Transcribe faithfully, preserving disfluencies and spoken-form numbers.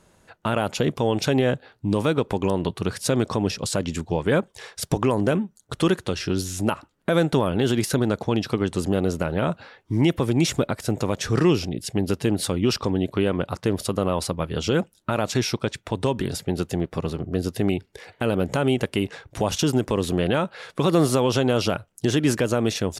a raczej połączenie nowego poglądu, który chcemy komuś osadzić w głowie, z poglądem, który ktoś już zna. Ewentualnie, jeżeli chcemy nakłonić kogoś do zmiany zdania, nie powinniśmy akcentować różnic między tym, co już komunikujemy, a tym, w co dana osoba wierzy, a raczej szukać podobieństw między tymi, między tymi elementami takiej płaszczyzny porozumienia, wychodząc z założenia, że jeżeli zgadzamy się w